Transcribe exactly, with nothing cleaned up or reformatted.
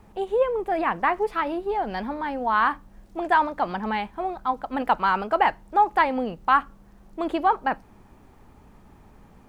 ไอ้เหี้ยมึงจะอยากได้ผู้ชายเหี้ยแบบนั้นทำไมวะมึงจะเอามันกลับมาทำไมถ้ามึงเอามันกลับมามันก็แบบนอกใจมึงอีกปะมึงคิดว่าแบบ